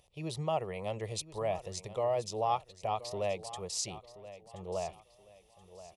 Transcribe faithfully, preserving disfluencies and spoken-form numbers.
He was muttering under his breath as the guards locked Doc's legs to a seat and left.